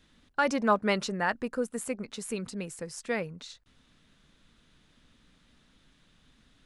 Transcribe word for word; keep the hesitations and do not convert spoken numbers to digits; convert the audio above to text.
I did not mention that because the signature seemed to me so strange.